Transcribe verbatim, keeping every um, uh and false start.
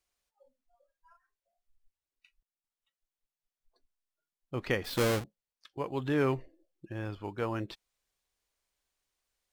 Okay, so what we'll do is we'll go into